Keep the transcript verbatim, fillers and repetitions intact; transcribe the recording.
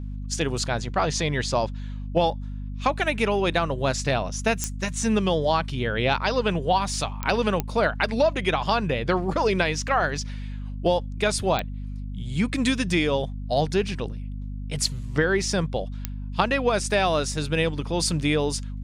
state of Wisconsin. You're probably saying to yourself, well, how can I get all the way down to West Allis? That's that's in the Milwaukee area. I live in Wausau. I live in Eau Claire. I'd love to get a Hyundai. They're really nice cars. Well, guess what? You can do the deal all digitally. It's very simple. Hyundai West Allis has been able to close some deals